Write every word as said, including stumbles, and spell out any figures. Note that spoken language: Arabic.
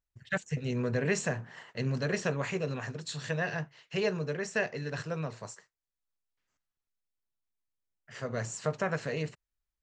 اكتشفت ان المدرسه المدرسه الوحيده اللي ما حضرتش الخناقه هي المدرسه اللي داخله لنا الفصل. فبس فابتدى فايه